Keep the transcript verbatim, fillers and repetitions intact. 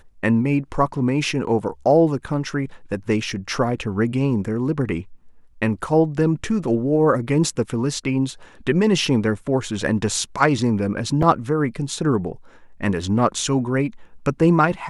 and made proclamation over all the country that they should try to regain their liberty, and called them to the war against the Philistines, diminishing their forces and despising them as not very considerable, and as not so great but they might